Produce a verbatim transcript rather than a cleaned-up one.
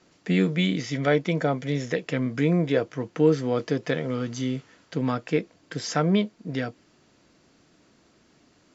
P U B is inviting companies that can bring their proposed water technology to market to submit their